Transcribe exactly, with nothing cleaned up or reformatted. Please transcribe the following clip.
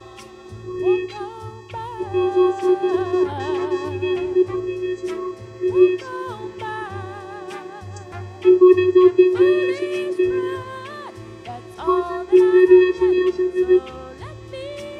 That's all that I have. So